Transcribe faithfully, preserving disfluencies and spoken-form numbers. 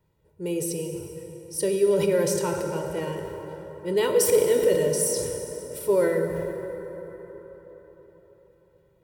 Maisie. So you will hear us talk about that. And that was the impetus for